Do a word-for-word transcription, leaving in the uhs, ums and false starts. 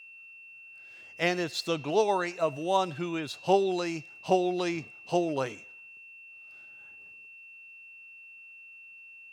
And it's the glory of one who is holy, holy, holy.